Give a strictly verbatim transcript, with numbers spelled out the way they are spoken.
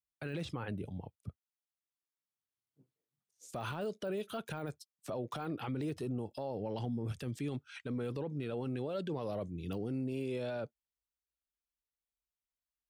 أنا ليش ما عندي أم أب؟ فهذه الطريقة كانت أو كان عملية إنه أوه والله هم مهتم فيهم لما يضربني، لو إني ولد وما ضربني، لو إني